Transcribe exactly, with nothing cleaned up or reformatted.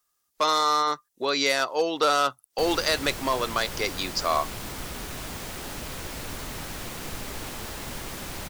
Uh, well, yeah, old, uh, old Ed McMullen might get Utah.